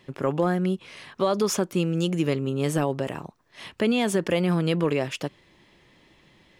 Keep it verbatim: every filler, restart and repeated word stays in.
problémy, Vlado sa tým nikdy veľmi nezaoberal. Peniaze pre neho neboli až tak.